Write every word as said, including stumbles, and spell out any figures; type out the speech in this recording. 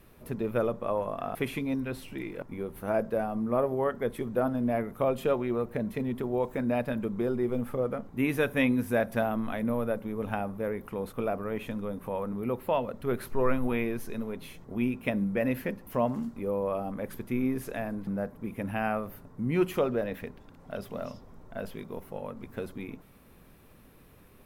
to develop our uh, fishing industry. You've had um, a lot of work that you've done in agriculture. We will continue to work in that and to build even further. These are things that um, I know that we will have very close collaboration going forward, and we look forward to exploring ways in which we can benefit from your um, expertise and that we can have mutual benefit as well as we go forward, because we